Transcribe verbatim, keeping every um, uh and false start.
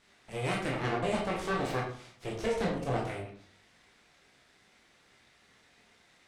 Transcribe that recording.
هيئات العربية الخالصة في كلتا البطولتين.